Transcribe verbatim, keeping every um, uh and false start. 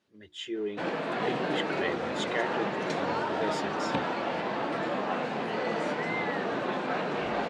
maturing pinkish grain scattered on the vessels.